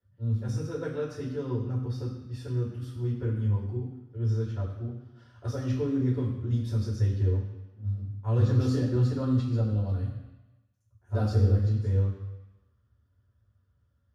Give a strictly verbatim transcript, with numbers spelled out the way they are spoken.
Já Mhm. jsem se takhle cítil naposled, když jsem měl tu svoji první holku, takhle ze začátku. A s Aničkou jako líp jsem se cítil. Mhm. Ale že byl, prostě... jsi, byl jsi do Aničky zamilovaný? Dá se to tak říct. Byl.